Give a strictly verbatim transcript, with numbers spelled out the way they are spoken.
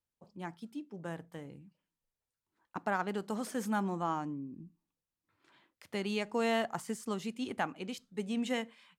nějaký té puberty a právě do toho seznamování, který jako je asi složitý i tam. I když vidím, že